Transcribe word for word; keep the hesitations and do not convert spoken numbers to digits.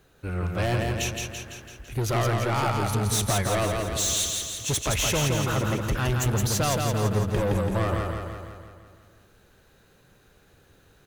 Revenge. Because our job is to inspire others, just by showing them how to make time for themselves in order to build and learn.